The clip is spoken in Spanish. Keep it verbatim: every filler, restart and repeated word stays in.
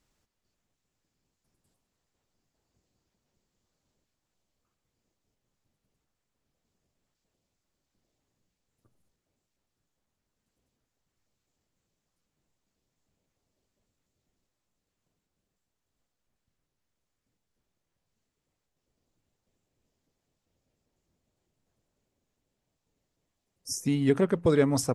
Sí, yo creo que podríamos